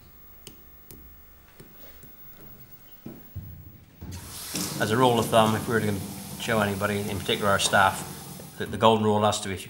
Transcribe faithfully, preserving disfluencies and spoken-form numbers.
As a rule of thumb, if we were to show anybody, in particular our staff, that the golden rule has to be, if you